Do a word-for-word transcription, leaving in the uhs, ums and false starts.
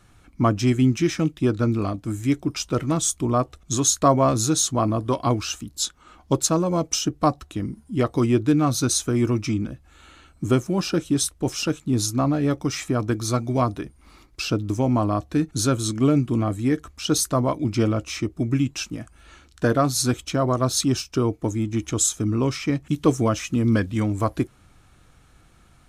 Ma dziewięćdziesiąt jeden lat. W wieku czternastu lat została zesłana do Auschwitz. Ocalała przypadkiem, jako jedyna ze swej rodziny. We Włoszech jest powszechnie znana jako świadek zagłady. Przed dwoma laty, ze względu na wiek, przestała udzielać się publicznie. Teraz zechciała raz jeszcze opowiedzieć o swym losie i to właśnie mediom Watykanu.